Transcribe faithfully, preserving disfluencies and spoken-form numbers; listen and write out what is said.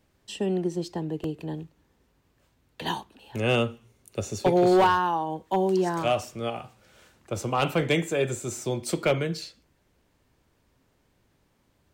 schönen Gesichtern begegnen. Glaub mir. Ja, das ist wirklich oh, wow. So. Oh ja. Das ist krass, ne? Dass du am Anfang denkst, ey, das ist so ein Zuckermensch.